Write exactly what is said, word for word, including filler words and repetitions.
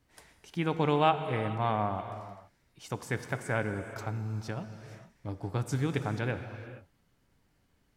聞きどころは、えー、まあ一癖二癖ある患者、まあ、ごがつ病って患者だよ。